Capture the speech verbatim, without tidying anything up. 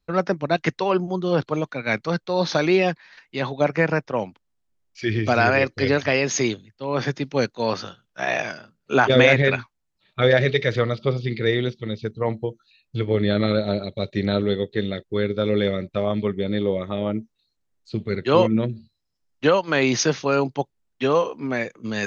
una temporada que todo el mundo después lo cargaba. Entonces todos salían y a jugar Guerra de Trump Sí, para sí, ver que yo le recuerdo. caía encima y todo ese tipo de cosas. Eh, Y las había metras. gente, había gente que hacía unas cosas increíbles con ese trompo, lo ponían a, a- a patinar, luego que en la cuerda lo levantaban, volvían y lo bajaban. Super Yo, cool, ¿no? yo me hice fue un poco, yo me, me